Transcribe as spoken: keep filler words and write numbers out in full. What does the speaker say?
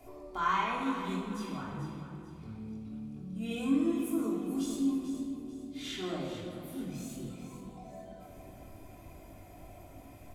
白云泉，云自无心，水自咸。